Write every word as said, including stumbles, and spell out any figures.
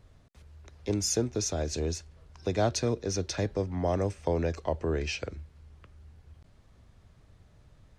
In synthesizers, legato is a type of monophonic operation.